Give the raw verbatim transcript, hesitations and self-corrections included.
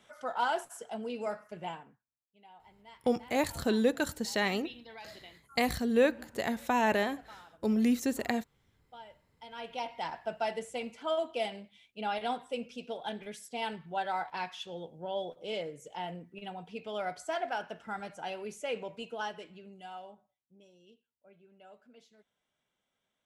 Om echt gelukkig te zijn en geluk te ervaren, om liefde te ervaren. And I get that, but by the same token, you know, I don't think people understand what our actual role is. And, you know, when people are upset about the permits, I always say, well, be glad that you know me or you know Commissioner